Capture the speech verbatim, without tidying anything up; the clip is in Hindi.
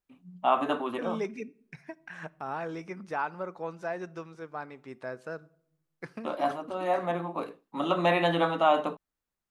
आप ही तो पूछ रहे हो। लेकिन हाँ, लेकिन जानवर कौन सा है जो दुम से पानी पीता है सर? तो ऐसा तो यार मेरे को कोई, मतलब मेरी नजरों में तो आज तक